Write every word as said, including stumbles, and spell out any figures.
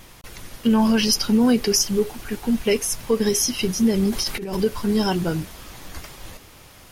L'enregistrement est aussi beaucoup plus complexe, progressif et dynamique que leurs deux premiers albums.